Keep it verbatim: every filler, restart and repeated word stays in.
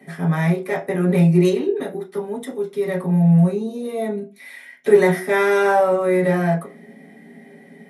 Jamaica, pero Negril me gustó mucho porque era como muy em, relajado, era